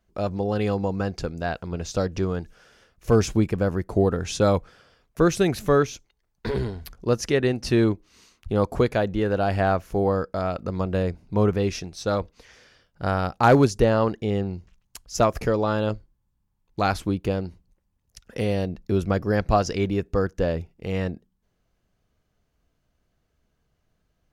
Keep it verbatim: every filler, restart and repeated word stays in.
of Millennial Momentum that I'm going to start doing first week of every quarter. So first things first, let's get into, you know, a quick idea that I have for uh, the Monday motivation. So uh, I was down in South Carolina last weekend, and it was my grandpa's eightieth birthday, and